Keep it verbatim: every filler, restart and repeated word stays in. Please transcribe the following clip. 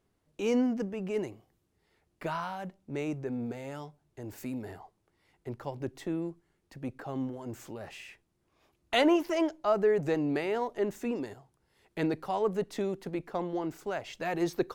In the beginning, God made them male and female and called the two to become one flesh. Anything other than male and female and the call of the two to become one flesh, that is the